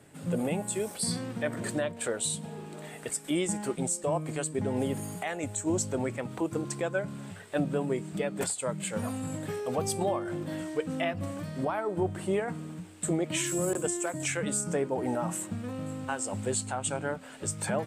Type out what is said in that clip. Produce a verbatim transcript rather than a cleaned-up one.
The main tubes have connectors. It's easy to install because we don't need any tools, then we can put them together and then we get the structure. And what's more, we add wire rope here to make sure the structure is stable enough. The size of this cow shelter is twelve